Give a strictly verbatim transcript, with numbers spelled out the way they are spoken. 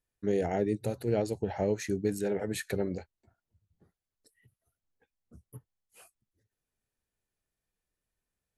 ما عادي، انت هتقولي عايز اكل حواوشي وبيتزا، انا ما بحبش الكلام ده.